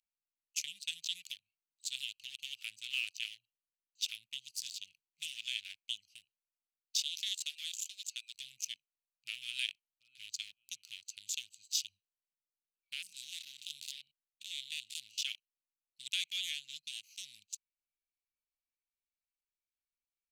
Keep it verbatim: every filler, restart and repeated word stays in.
全城惊恐，只好偷偷含着辣椒，强逼自己落泪来避祸。情绪成为输成的工具，然而泪有着不可承受之轻。男子为无印中恶面应笑。古代官员如果父母